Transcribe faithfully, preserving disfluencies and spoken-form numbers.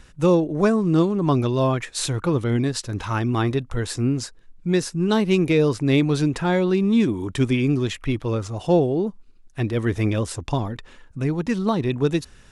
Though well known among a large circle of earnest and high-minded persons, Miss Nightingale's name was entirely new to the English people as a whole, and everything else apart, they were delighted with its